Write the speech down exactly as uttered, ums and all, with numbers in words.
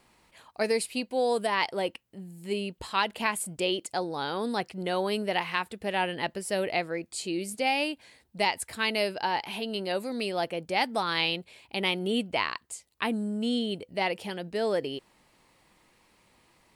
Or there's people that like the podcast date alone, like knowing that I have to put out an episode every Tuesday, that's kind of uh, hanging over me like a deadline. And I need that. I need that accountability.